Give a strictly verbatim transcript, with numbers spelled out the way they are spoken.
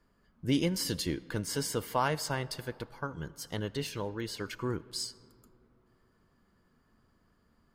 The Institute consists of five scientific departments and additional research groups.